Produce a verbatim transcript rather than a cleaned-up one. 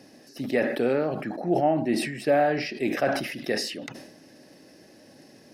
Instigateur du courant des usages et gratifications.